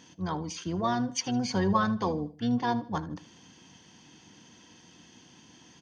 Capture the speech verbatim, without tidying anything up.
牛池灣清水灣道邊間雲